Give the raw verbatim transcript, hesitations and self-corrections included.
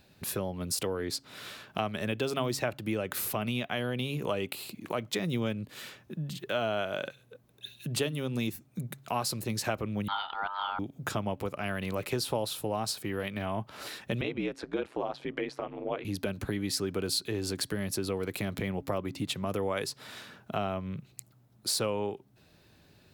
film and stories. Um, and it doesn't always have to be like funny irony, like, like genuine, uh, genuinely awesome things happen when you come up with irony, like his false philosophy right now. And maybe it's a good philosophy based on what he's been previously, but his, his experiences over the campaign will probably teach him otherwise. Um, so